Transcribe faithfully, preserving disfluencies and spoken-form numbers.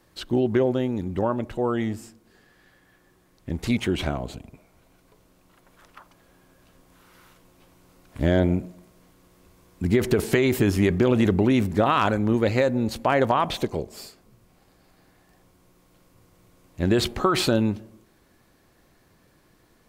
school building and dormitories and teachers' housing. And the gift of faith is the ability to believe God and move ahead in spite of obstacles. And this person